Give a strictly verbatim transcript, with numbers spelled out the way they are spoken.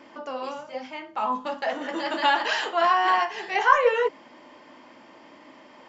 is the hand powered